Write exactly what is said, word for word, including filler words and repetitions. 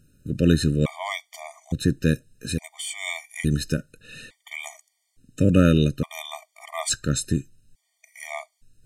kun poliisi voi hoitaa, mutta sitten se kun syö ihmistä kyllä todella, todella raskasti ja